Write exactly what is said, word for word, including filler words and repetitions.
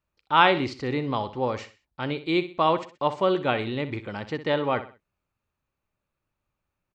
I Listerine mouthwash आनी एक pouch अफल गाळिल्लें भिकणांचें तेल वाड.